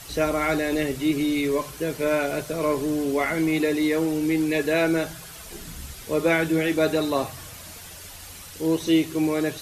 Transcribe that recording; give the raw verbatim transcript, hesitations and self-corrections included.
سار على نهجه واقتفى أثره وعمل ليوم الندامة. وبعد عباد الله، أوصيكم ونفسي